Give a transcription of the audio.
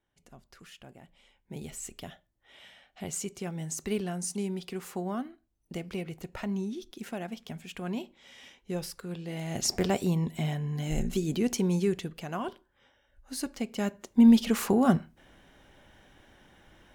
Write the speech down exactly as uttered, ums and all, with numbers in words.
Av torsdagar med Jessica. Här sitter jag med en sprillans ny mikrofon. Det blev lite panik i förra veckan, förstår ni. Jag skulle spela in en video till min YouTube-kanal. Och så upptäckte jag att min mikrofon